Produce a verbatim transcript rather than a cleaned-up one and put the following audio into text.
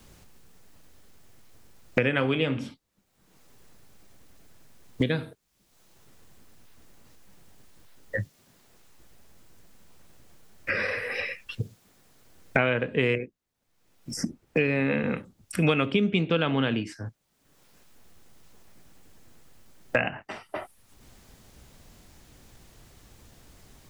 Serena Williams. Mira. A ver, eh, eh, bueno, ¿quién pintó la Mona Lisa? Ah,